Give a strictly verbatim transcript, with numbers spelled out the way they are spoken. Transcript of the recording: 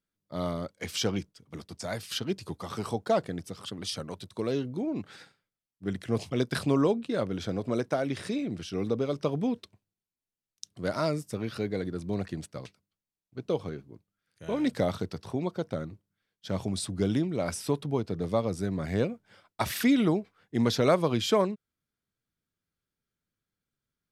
האפשרית. אבל התוצאה האפשרית היא כל כך רחוקה, כי אני צריך עכשיו לשנות את כל הארגון, ולקנות מלא טכנולוגיה, ולשנות מלא תהליכים, ושלא לדבר על תרבות. ואז צריך רגע להגיד, אז בואו נקים סטארט-אפ, בתוך הארגון. כן. בואו ניקח את התחום הקטן, שאנחנו מסוגלים לעשות בו את הדבר הזה מהר, אפילו אם בשלב הראשון,